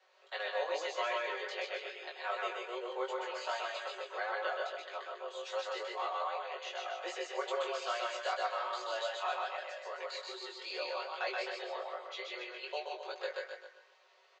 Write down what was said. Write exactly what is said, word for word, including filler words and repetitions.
And I've always admired their integrity and how they build four twenty Science from the ground up to become the most trusted online pet shop. Visit four twenty science dot com slash podcast for an exclusive deal on pipes and more from genuine people who put their